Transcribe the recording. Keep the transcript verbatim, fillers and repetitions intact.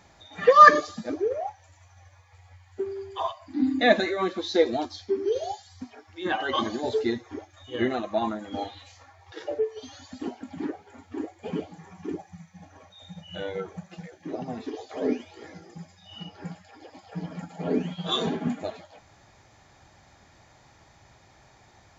What? Yep. Yeah, I thought you were only supposed to say it once. You're not breaking the rules, kid. Yeah. You're not a bomber anymore. Okay, what am I supposed to do?